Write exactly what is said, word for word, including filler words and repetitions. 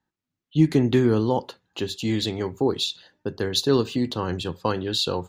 You can do a lot just using your voice, but there are still a few times you'll find yourself